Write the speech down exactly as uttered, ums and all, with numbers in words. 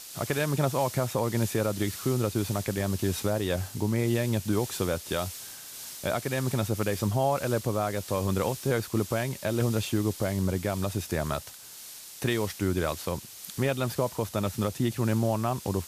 Akademikernas a-kassa organiserar drygt sjuhundratusen akademiker i Sverige. Gå med i gänget du också, vet jag. Akademikernas är för dig som har eller är på väg att ta hundraåttio högskolepoäng eller hundratjugo poäng med det gamla systemet. Tre års studier alltså. Medlemskap kostar endast hundratio kronor i månaden och då